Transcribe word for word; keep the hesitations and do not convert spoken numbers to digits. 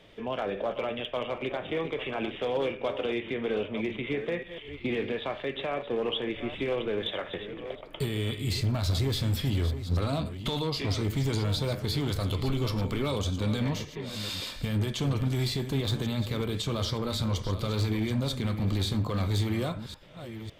Demora de cuatro años para su aplicación, que finalizó el cuatro de diciembre de dos mil diecisiete, y desde esa fecha todos los edificios deben ser accesibles. Eh, y sin más, así de sencillo, ¿verdad? Todos sí. los edificios deben ser accesibles, tanto públicos como privados, entendemos. Bien, de hecho, en dos mil diecisiete ya se tenían que haber hecho las obras en los portales de viviendas que no cumpliesen con la accesibilidad.